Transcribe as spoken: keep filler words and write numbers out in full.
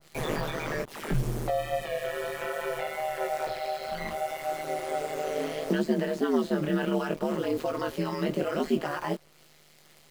Nos interesamos en primer lugar por la información meteorológica.